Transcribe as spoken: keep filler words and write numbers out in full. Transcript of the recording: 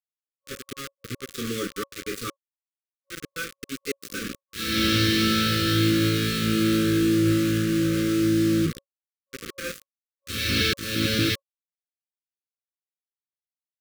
Some more drum guitar.